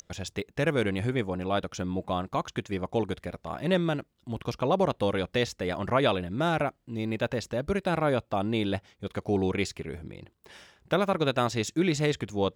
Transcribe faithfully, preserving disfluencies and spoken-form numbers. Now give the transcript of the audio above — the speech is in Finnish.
Terveyden ja hyvinvoinnin laitoksen mukaan kaksikymmentä kolmekymmentä kertaa enemmän, mutta koska laboratoriotestejä on rajallinen määrä, niin niitä testejä pyritään rajoittamaan niille, jotka kuuluu riskiryhmiin. Tällä tarkoitetaan siis yli seitsemänkymmentävuotiaita